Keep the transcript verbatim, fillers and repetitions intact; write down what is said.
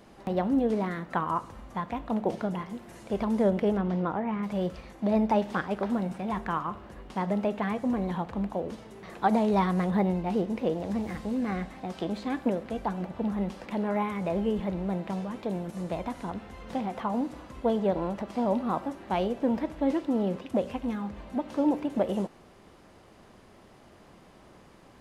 Giống như là cọ và các công cụ cơ bản. Thì thông thường khi mà mình mở ra thì bên tay phải của mình sẽ là cọ và bên tay trái của mình là hộp công cụ. Ở đây là màn hình đã hiển thị những hình ảnh mà đã kiểm soát được cái toàn bộ khung hình, camera để ghi hình mình trong quá trình mình vẽ tác phẩm. Cái hệ thống quay dựng thực tế hỗn hợp phải tương thích với rất nhiều thiết bị khác nhau, bất cứ một thiết bị